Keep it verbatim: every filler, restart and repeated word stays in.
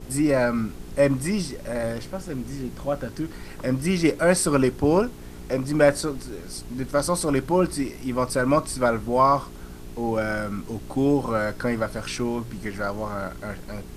dit, euh, elle me dit, euh, je pense qu'elle me dit j'ai trois tatous. Elle me dit j'ai un sur l'épaule. Elle me dit, mais sur, de toute façon, sur l'épaule, éventuellement, tu vas le voir au, euh, au cours euh, quand il va faire chaud, puis que je vais avoir un, un, un